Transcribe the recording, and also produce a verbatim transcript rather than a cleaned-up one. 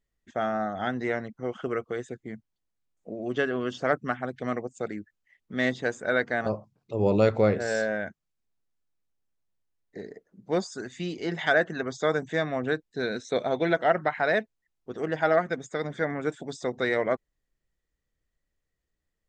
فعندي يعني خبرة كويسة فيه، وجد- واشتغلت مع حالات كمان رباط صليبي. ماشي، هسألك أنا. اه طب والله كويس. آه آه، بص، في ايه الحالات اللي بستخدم فيها موجات آه، الص- هقول لك أربع حالات، وتقول لي حالة واحدة بستخدم فيها موجات فوق الصوتية والأرض.